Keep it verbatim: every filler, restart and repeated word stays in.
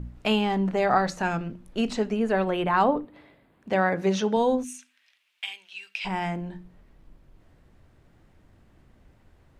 And there are some, each of these are laid out. There are visuals, and you can